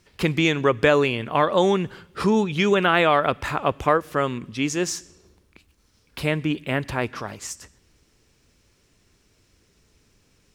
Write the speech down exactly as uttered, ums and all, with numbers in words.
can be in rebellion. Our own, who you and I are ap- apart from Jesus, can be anti-Christ.